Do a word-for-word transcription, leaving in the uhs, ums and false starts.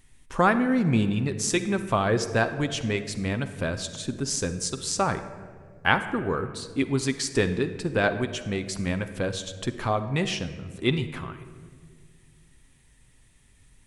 Primary meaning, it signifies that which makes manifest to the sense of sight. Afterwards, it was extended to that which makes manifest to cognition of any kind.